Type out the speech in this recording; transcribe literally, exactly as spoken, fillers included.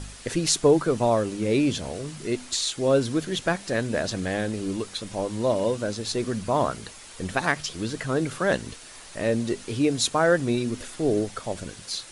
If he spoke of our liaison, it was with respect and as a man who looks upon love as a sacred bond. In fact, he was a kind friend, and he inspired me with full confidence.